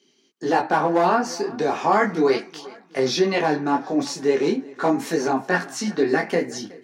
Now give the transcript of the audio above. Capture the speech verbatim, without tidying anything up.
La paroisse de Hardwick est généralement considérée comme faisant partie de l'Acadie.